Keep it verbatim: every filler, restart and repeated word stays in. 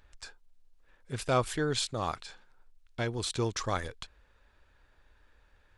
If thou fearest not, I will still try it.